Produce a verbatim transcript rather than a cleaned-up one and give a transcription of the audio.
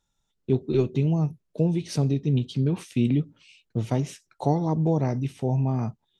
Eu, eu tenho uma convicção dentro de mim que meu filho vai colaborar de forma